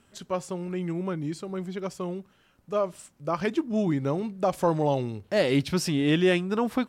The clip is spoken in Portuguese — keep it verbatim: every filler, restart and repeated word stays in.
participação nenhuma nisso, é uma investigação da, da Red Bull e não da Fórmula um. É, e tipo assim, ele ainda não foi